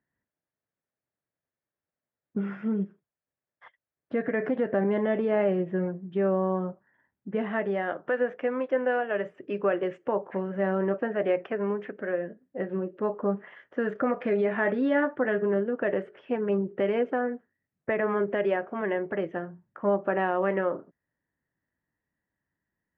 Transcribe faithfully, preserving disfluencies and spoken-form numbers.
Yo creo que yo también haría eso. Yo viajaría, pues es que un millón de dólares igual es poco, o sea, uno pensaría que es mucho, pero es muy poco. Entonces, como que viajaría por algunos lugares que me interesan, pero montaría como una empresa, como para, bueno,